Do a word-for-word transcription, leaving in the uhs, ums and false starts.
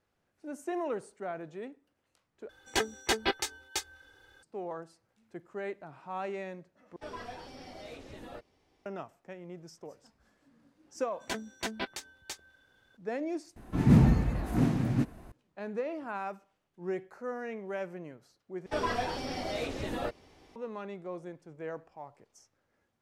It's a similar strategy to stores to create a high-end. Enough, okay? You need the stores. So then you, and they have recurring revenues with all the money goes into their pockets.